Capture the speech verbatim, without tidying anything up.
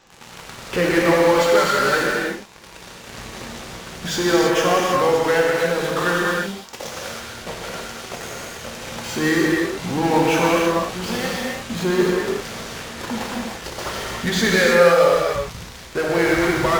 Can't get no more expensive, right? You see those trunks, those rabbit cans for Christmas? See it? Blue trunk. You see it? You see it? You see that, uh, that way that we buy